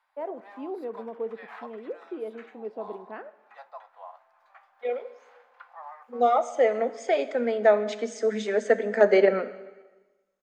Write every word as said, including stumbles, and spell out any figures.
Era um filme, alguma coisa que tinha isso e a gente começou a brincar? Eu não... Nossa, eu não sei também de onde que surgiu essa brincadeira.